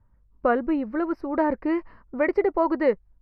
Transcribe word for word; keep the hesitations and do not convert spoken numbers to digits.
Bulb இவ்வளவு சூடா இருக்கு, வெடிச்சிட போகுது.